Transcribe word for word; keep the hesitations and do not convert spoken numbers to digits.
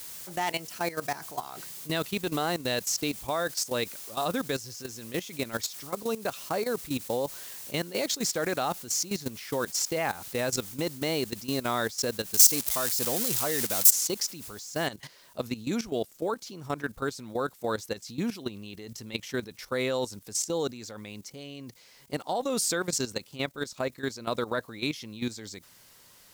that entire backlog. Now, keep in mind that state parks, like other businesses in Michigan, are struggling to hire people, and they actually started off the season short-staffed. As of mid-May, the D N R said that the state parks had only hired about sixty percent of the usual fourteen hundred person workforce that's usually needed to make sure the trails and facilities are maintained, and all those services that campers, hikers, and other recreation users